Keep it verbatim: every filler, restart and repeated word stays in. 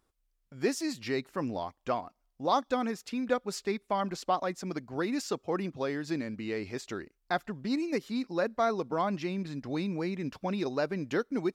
This is Jake from Locked On. Locked On has teamed up with State Farm to spotlight some of the greatest supporting players in N B A history. After beating the Heat led by LeBron James and Dwayne Wade in twenty eleven, Dirk Nowitzki